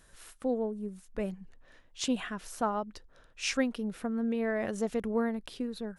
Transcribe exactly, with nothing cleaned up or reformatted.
fool you've been," she half sobbed, shrinking from the mirror as if it were an accuser.